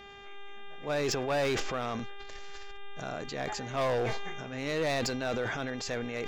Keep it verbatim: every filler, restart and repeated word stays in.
ways away from uh, Jackson Hole. I mean, it adds another one hundred seventy-eight